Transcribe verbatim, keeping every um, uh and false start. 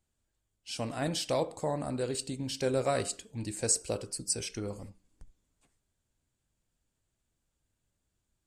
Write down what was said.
Schon ein Staubkorn an der richtigen Stelle reicht, um die Festplatte zu zerstören.